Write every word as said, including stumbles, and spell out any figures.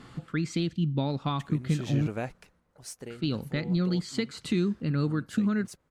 free safety ball hawk who can only feel that nearly six two and over two hundred